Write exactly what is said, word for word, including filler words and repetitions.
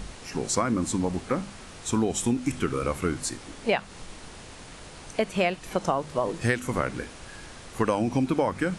slå seg mens hun var borte, så låste hun ytterdøra fra utsiden. Ja. Et helt fatalt valg. Helt forferdelig. For da hun kom tilbake,